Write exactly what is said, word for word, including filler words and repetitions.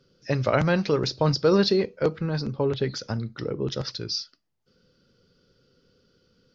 Environmental responsibility, openness in politics, and global justice.